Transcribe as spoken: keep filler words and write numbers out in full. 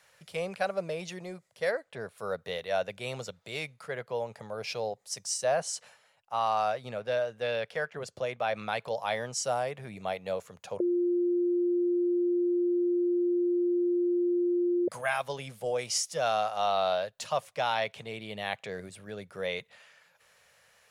became kind of a major new character for a bit. Uh, the game was a big critical and commercial success. Uh, you know, the the character was played by Michael Ironside, who you might know from Total. Gravelly voiced, uh, uh, tough guy Canadian actor who's really great.